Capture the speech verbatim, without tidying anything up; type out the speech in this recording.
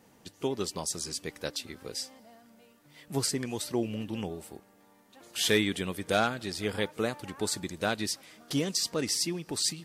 de todas nossas expectativas. Você me mostrou um mundo novo, cheio de novidades e repleto de possibilidades que antes pareciam impossíveis.